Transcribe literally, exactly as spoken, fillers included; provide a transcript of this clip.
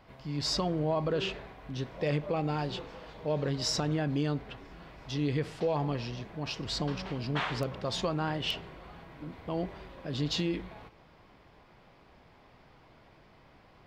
que são obras de terraplanagem, obras de saneamento, de reformas, de construção de conjuntos habitacionais. Então, a gente